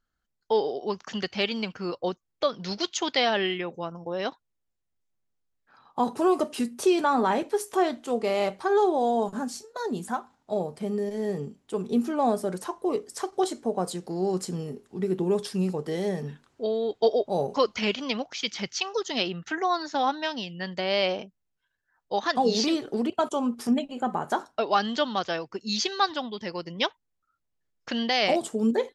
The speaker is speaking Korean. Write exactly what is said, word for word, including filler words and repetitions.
어, 어, 근데 대리님 그 어떤, 누구 초대하려고 하는 거예요? 아, 그러니까 뷰티랑 라이프스타일 쪽에 팔로워 한 십만 이상? 어, 되는 좀 인플루언서를 찾고, 찾고 싶어가지고 지금 우리가 노력 중이거든. 오, 어, 어, 어, 그 대리님 혹시 제 친구 중에 인플루언서 한 명이 있는데, 어, 한 아, 이십, 우리, 우리가 좀 분위기가 맞아? 어, 완전 맞아요. 그 이십만 정도 되거든요? 근데, 어, 좋은데?